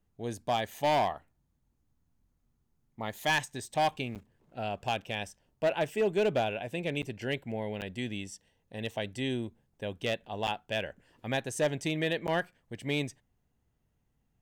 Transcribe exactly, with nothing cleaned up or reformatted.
was by far my fastest talking uh, podcast, but I feel good about it. I think I need to drink more when I do these, and if I do, they'll get a lot better. I'm at the seventeen minute mark, which means